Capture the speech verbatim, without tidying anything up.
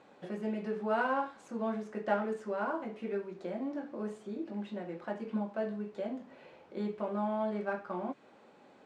Je faisais mes devoirs souvent jusque tard le soir et puis le week-end aussi, donc je n'avais pratiquement pas de week-end et pendant les vacances.